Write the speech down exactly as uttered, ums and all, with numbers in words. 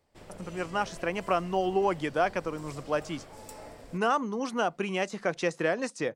Например, в нашей стране про налоги, да, которые нужно платить. Нам нужно принять их как часть реальности